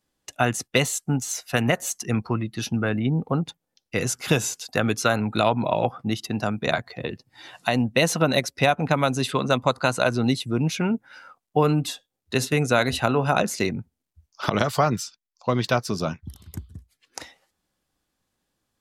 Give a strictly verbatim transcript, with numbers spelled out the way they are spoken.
als bestens vernetzt im politischen Berlin und er ist Christ, der mit seinem Glauben auch nicht hinterm Berg hält. Einen besseren Experten kann man sich für unseren Podcast also nicht wünschen. Und deswegen sage ich Hallo, Herr Alsleben. Hallo, Herr Franz. Freue mich, da zu sein.